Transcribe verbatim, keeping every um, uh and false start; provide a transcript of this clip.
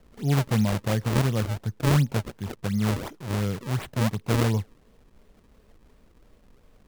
ulkomailta aika erilaisesta kontekstista myös uskonto,